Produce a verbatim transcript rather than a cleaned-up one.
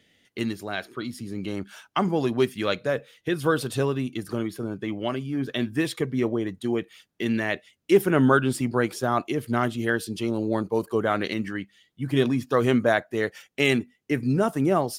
in this last preseason game. I'm fully with you. Like that, his versatility is going to be something that they want to use, and this could be a way to do it in that if an emergency breaks out, if Najee Harris and Jaylen Warren both go down to injury, you can at least throw him back there. And if nothing else,